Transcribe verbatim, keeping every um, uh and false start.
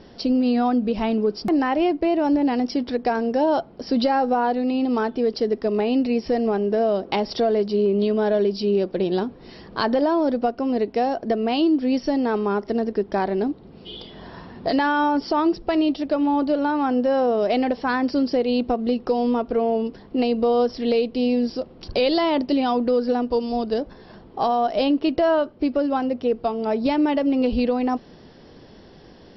Me on behind woods. நிறைய பேர் வந்து நினைச்சிட்டு இருக்காங்க சுஜா வாருணின்னு மாத்தி வச்சதுக்கு மெயின் ரீசன் வந்து astrology, numerology அப்படிலாம். அதெல்லாம் ஒரு பக்கம் இருக்கு. The main reason நான் மாத்தினதுக்கு காரணம் நான் சாங்ஸ் பண்ணிட்டு இருக்கும் போதெல்லாம் வந்து என்னோட ஃபேன்ஸும் சரி பப்ளிக்கும் அப்புறம் நெய்பர்ஸ் ரிலேட்டிவ்ஸ் எல்லா இடத்துலையும் அவுட்டோர்ஸ்லாம் போகும்போது என்கிட்ட பீப்புள் வந்து கேட்பாங்க ஏன் மேடம் நீங்கள் ஹீரோயினா